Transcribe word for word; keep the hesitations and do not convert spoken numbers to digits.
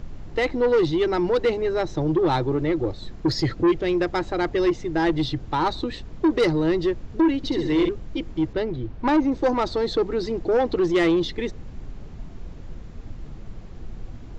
Tecnologia na modernização do agronegócio. O circuito ainda passará pelas cidades de Passos, Uberlândia, Buritizeiro e Pitangui. Mais informações sobre os encontros e a inscrição